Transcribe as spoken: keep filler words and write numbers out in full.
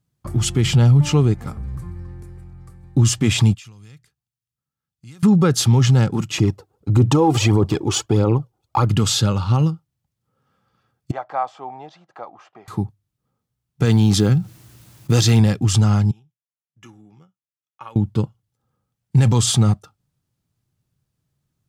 úspěšného člověka. Úspěšný člověk? Je vůbec možné určit, kdo v životě uspěl a kdo selhal? Jaká jsou měřítka úspěchu? Peníze? Veřejné uznání? Dům? Auto? Nebo snad